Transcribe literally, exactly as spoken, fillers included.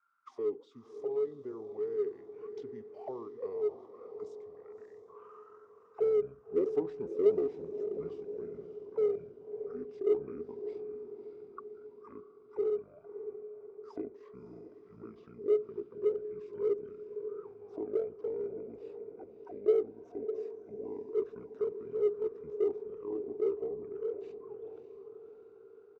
folks who find their way to be part of this community? Um, well, first and foremost, recently, um, it's our neighbors. It, um, folks who you may see walking up and down Houston Avenue. For a long time, it was a, a lot of the folks who were actually camping out not too far from here over by Harmony House.